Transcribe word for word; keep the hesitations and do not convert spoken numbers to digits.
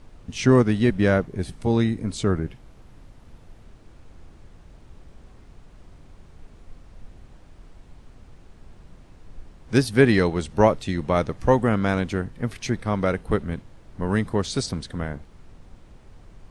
Ensure the yib-yab is fully inserted. This video was brought to you by the Program Manager, Infantry Combat Equipment, Marine Corps Systems Command.